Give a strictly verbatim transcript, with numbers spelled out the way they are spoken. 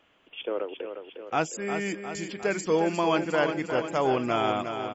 asi tichitarisao mawandiro ari kuita tsaona